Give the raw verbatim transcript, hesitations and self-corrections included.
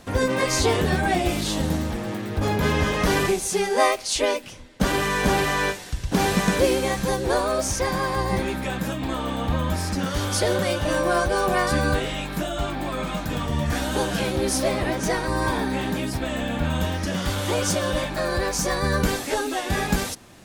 The next generation. It's electric. We got the most time. We've got the most time to make the world go round. To make the world go round. But can you spare a dime? Can you spare a dime? They show that on our side.